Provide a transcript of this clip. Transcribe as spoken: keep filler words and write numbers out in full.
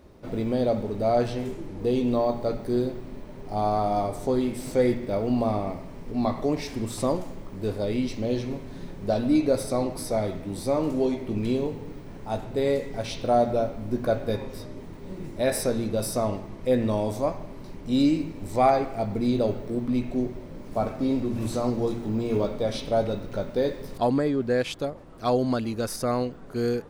Primeira abordagem, dei nota que ah, foi feita uma, uma construção de raiz mesmo da ligação que sai do Zango oito mil até a estrada de Catete. Essa ligação é nova e vai abrir ao público partindo do Zango oito mil até a estrada de Catete. Ao meio desta há uma ligação que